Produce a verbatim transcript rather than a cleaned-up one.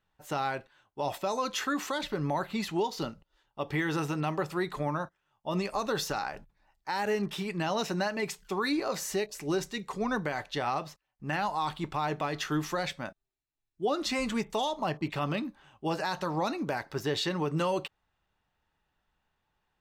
side, while fellow true freshman Marquise Wilson appears as the number three corner on the other side. Add in Keaton Ellis, and that makes three of six listed cornerback jobs now occupied by true freshmen. One change we thought might be coming was at the running back position with Noah